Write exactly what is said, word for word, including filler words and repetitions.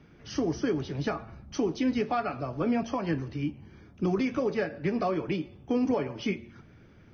树税务形象，促经济发展的文明创新主题，努力构建领导有力、工作有序。